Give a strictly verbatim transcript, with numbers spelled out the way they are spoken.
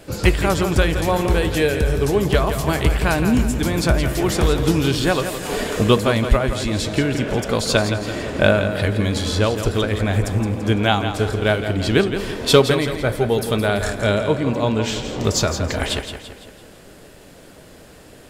Ik ga zo meteen gewoon een beetje het rondje af, maar ik ga niet de mensen aan je voorstellen, dat doen ze zelf. Omdat wij een privacy en security podcast zijn, uh, geven mensen zelf de gelegenheid om de naam te gebruiken die ze willen. Zo ben ik bijvoorbeeld vandaag uh, ook iemand anders, dat staat op een kaartje.